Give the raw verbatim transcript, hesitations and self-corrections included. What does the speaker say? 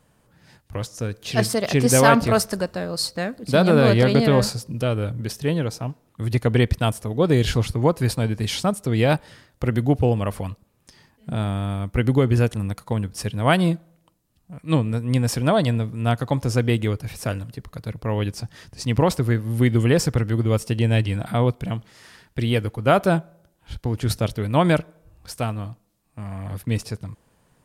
Просто через, а, sorry, чередовать а ты сам их... просто готовился, да? Да-да-да, я тренера? готовился, да-да, без тренера сам. В декабре две тысячи пятнадцатого года я решил, что вот весной две тысячи шестнадцатого я пробегу полумарафон. Uh, пробегу обязательно на каком-нибудь соревновании. Ну, на, не на соревновании, на, на каком-то забеге вот официальном, типа, который проводится. То есть не просто вы, выйду в лес и пробегу двадцать один один, а вот прям приеду куда-то, получу стартовый номер, стану uh, вместе там